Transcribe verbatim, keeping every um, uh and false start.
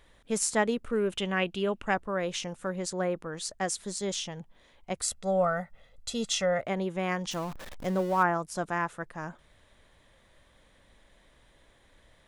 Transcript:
His study proved an ideal preparation for his labors as physician, explorer, teacher, and evangel in the wilds of Africa.